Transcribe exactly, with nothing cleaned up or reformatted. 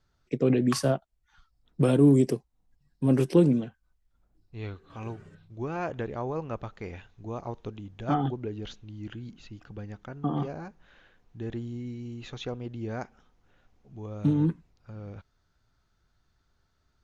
kita udah bisa baru gitu. Menurut lo gimana? Ya kalau gue dari awal nggak pakai ya, gue autodidak, Ah, gue belajar sendiri sih kebanyakan ah, ya dari sosial media buat hmm, eh,